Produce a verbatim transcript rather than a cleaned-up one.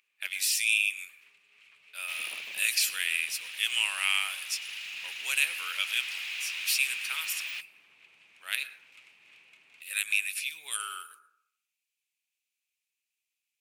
Have you seen uh, X-rays or M R Is or whatever of implants? You've seen them constantly, right? And I mean, if you were